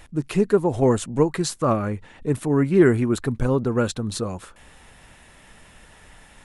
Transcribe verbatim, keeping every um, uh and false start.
The kick of a horse broke his thigh, and for a year he was compelled to rest himself.